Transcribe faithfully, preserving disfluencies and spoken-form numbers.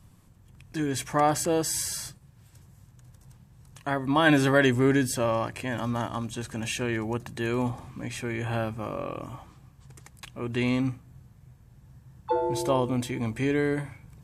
through this process. Our mine is already rooted, so I can't. I'm not. I'm just gonna show you what to do. Make sure you have uh, Odin installed into your computer.